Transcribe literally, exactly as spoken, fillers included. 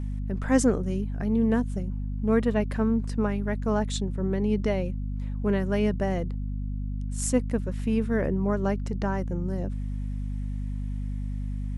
and presently I knew nothing, nor did I come to my recollection for many a day, when I lay abed, sick of a fever and more like to die than live.